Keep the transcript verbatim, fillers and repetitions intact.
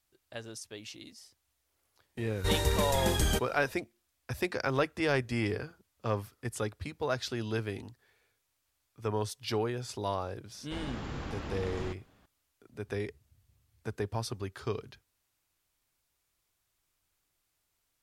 as a species. Yeah. Because... Well, I think I think I like the idea of it's like people actually living the most joyous lives mm. that they that they that they possibly could.